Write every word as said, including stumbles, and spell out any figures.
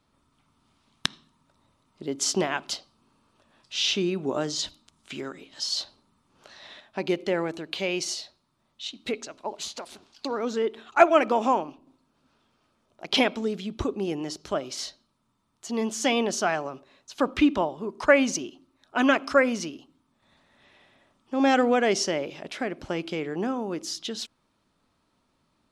It had snapped. She was furious. I get there with her case. She picks up all her stuff and throws it. I want to go home. I can't believe you put me in this place. It's an insane asylum. It's for people who are crazy. I'm not crazy. No matter what I say, I try to placate her. No, it's just